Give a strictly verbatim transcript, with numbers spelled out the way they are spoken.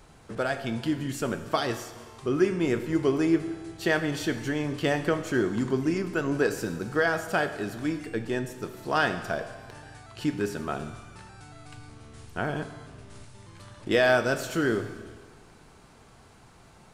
but I can give you some advice. Believe me, if you believe, championship dream can come true. You believe, then listen. The grass type is weak against the flying type. Keep this in mind. Alright. Yeah, that's true.